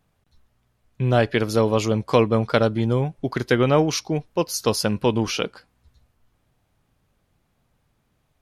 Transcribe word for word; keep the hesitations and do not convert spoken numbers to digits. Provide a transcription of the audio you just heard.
"Najpierw zauważyłem kolbę karabinu, ukrytego na łóżku pod stosem poduszek."